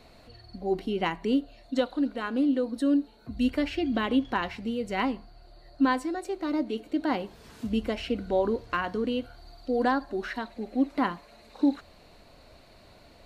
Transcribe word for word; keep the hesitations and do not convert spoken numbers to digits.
গভীর রাতে যখন গ্রামের লোকজন বিকাশের বাড়ির পাশ দিয়ে যায়, মাঝে মাঝে তারা দেখতে পায় বিকাশের বড় আদরের পোড়া পোষা কুকুরটা খুব